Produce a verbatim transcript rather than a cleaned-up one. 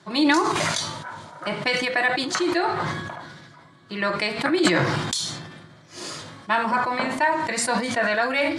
comino, especia para pinchito y lo que es tomillo. Vamos a comenzar tres hojitas de laurel